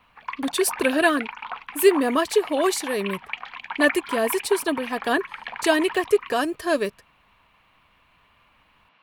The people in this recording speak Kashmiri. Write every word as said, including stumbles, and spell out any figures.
بہٕ چھس ترہران ز مےٚ ما چھ ہوش رٲوۍمٕتۍ نتہٕ کیازِ چھس نہٕ بہٕ ہیکان چانہ کتھِ کن تھٲوتھ۔